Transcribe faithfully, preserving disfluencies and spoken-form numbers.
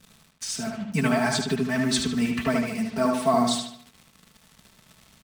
So, you know, it has a good memories for me playing it in Belfast.